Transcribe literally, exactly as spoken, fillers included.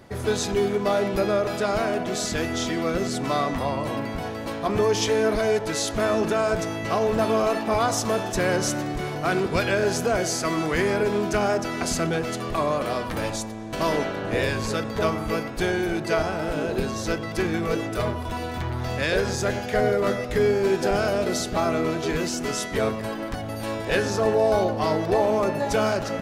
If this nu my mother dad who said she was my mom, I'm no sure how to spell dad, I'll never pass my test. And what is this I'm wearing, dad, a summit or a vest? Oh, is a dove a do, dad, is a do a dove? Is a cow a coo, dad, a sparrow just a spjug? Is a wall a wad, dad?